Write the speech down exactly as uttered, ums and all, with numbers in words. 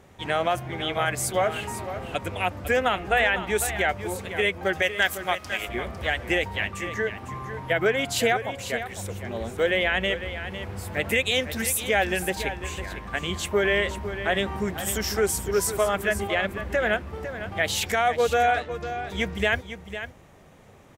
İnanılmaz bir mimarisi var. Adım attığın anda yani diyorsun ki ya bu direkt böyle Batman film aklına geliyor. Yani direkt yani çünkü ya böyle hiç şey yapmamış ya Christopher Nolan. Böyle yani, yani direkt en turistik yerlerinde çekmiş yani. Hani hiç böyle hani kuytusu şurası burası falan filan değil. Yani muhtemelen yani Chicago'da yı bilen